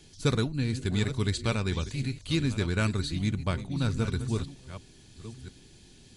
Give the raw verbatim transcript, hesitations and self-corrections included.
se reúne este miércoles para debatir quiénes deberán recibir vacunas de refuerzo.